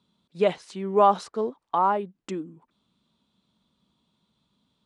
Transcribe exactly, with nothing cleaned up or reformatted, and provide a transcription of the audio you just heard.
Yes, you rascal, I do.